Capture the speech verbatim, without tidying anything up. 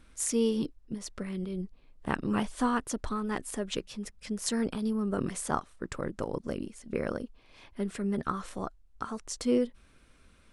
See, Miss Brandon, that my thoughts upon that subject can concern anyone but myself, retorted the old lady severely, and from an awful altitude.